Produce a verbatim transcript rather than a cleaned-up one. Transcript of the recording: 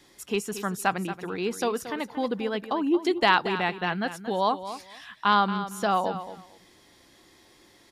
cases from seventy-three. So it was kind of cool to be like, oh, you did that way back then. That's cool. Um, so